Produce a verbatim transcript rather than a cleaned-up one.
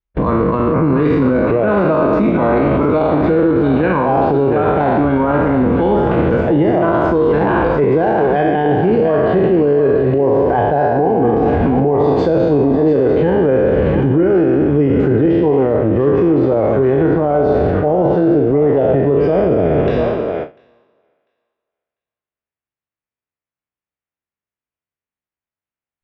on, on, on raising the, right. not about the Tea Party, but about conservatives in general. Absolutely. About that doing rising in the polls. Yeah. You're not supposed to have. Exactly. And, and he articulated more, at that moment, more successfully than any other candidate, really the traditional American virtues, uh, free enterprise, all things that really got people excited about it.